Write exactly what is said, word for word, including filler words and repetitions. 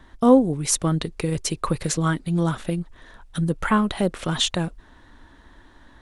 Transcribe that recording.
"Oh," responded Gertie, quick as lightning, laughing, and the proud head flashed out.